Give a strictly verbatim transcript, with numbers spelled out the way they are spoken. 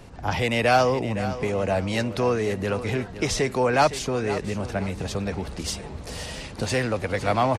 ha generado un empeoramiento de, de lo que es el, ese colapso de, de nuestra administración de justicia. Entonces, lo que reclamamos